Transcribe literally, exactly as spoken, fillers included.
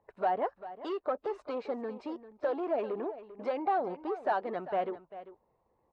ద్వారా ఈ కొత్త స్టేషన్ నుంచి తొలి రైలును జెండా ఊపి సాగనంపారు.